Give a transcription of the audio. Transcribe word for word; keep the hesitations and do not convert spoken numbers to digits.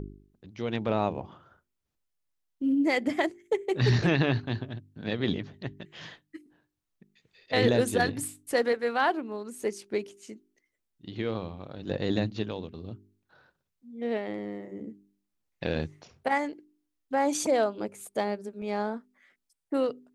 Johnny Bravo. Neden? Ne bileyim. Evet, özel bir Eğlenceli. sebebi var mı onu seçmek için? Yo, öyle eğlenceli olurdu. Ee, Evet. ben ben şey olmak isterdim ya. Şu